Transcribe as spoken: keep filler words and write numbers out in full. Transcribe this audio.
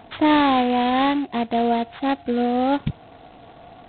Sayang, ada WhatsApp loh.